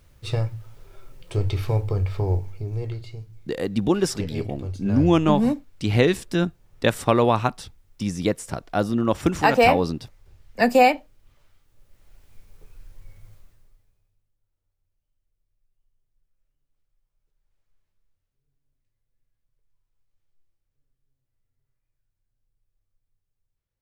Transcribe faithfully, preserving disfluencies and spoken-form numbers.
die Bundesregierung nur noch mhm. die Hälfte der Follower hat, die sie jetzt hat. Also nur noch fünfhunderttausend. Okay. okay.